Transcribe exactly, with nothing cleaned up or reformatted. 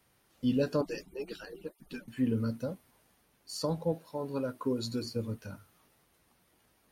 Il attendait Négrel depuis le matin, sans comprendre la cause de ce retard.